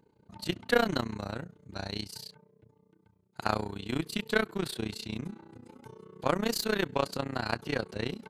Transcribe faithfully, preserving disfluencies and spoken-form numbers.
चित्र नम्बर बाइस। आऊ यो चित्रको सोइसिन परमेश्वरले वचन हाती हतै